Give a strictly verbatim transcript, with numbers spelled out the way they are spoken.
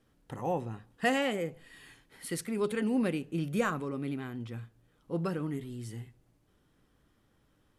Prova. Eh, se scrivo tre numeri, il diavolo me li mangia. O Barone rise.